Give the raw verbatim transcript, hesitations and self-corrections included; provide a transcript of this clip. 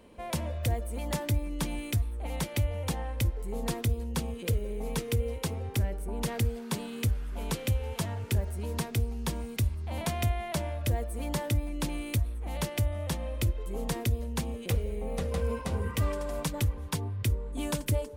Katina Mindy, Katina Mindy, Katina Mindy, Katina Mindy, Katina Mindy, Katina Mindy. You take